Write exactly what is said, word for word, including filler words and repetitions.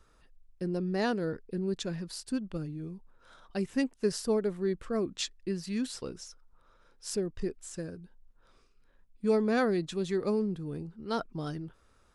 in the manner in which I have stood by you, I think this sort of reproach is useless, Sir Pitt said. Your marriage was your own doing, not mine.